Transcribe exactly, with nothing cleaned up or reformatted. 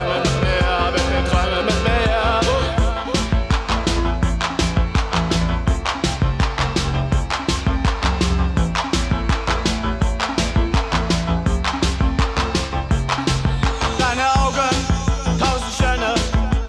Deine Augen, tausend Sterne,